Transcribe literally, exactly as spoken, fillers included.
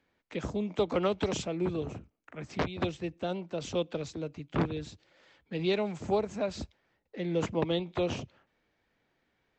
que junto con otros saludos recibidos de tantas otras latitudes me dieron fuerzas en los momentos